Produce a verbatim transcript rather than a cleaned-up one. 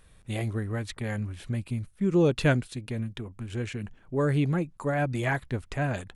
The angry redskin was making futile attempts to get into a position where he might grab the active Ted.